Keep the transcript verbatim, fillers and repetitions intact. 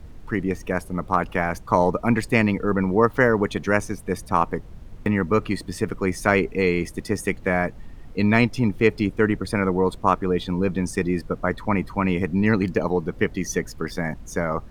previous guest on the podcast, called Understanding Urban Warfare, which addresses this topic. In your book, you specifically cite a statistic that in nineteen fifty, thirty percent of the world's population lived in cities, but by twenty twenty, it had nearly doubled to fifty-six percent. So